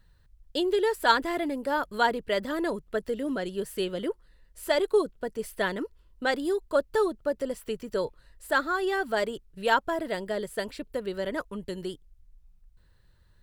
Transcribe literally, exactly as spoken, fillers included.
ఇందులో సాధారణంగా వారి ప్రధాన ఉత్పత్తులు మరియు సేవలు, సరుకు ఉత్పత్తి స్థానం, మరియు కొత్త ఉత్పత్తుల స్థితితో సహా యా వారి వ్యాపార రంగాల సంక్షిప్త వివరణ ఉంటుంది.